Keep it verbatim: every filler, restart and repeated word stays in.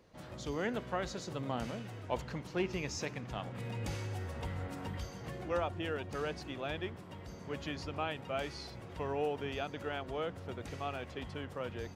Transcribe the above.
So we're in the process at the moment of completing a second tunnel. We're up here at Turetsky Landing, which is the main base for all the underground work for the Kumano T two project.